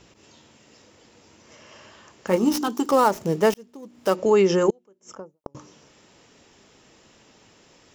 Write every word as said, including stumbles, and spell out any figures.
Конечно, ты классный, даже тут такой же опыт сказал.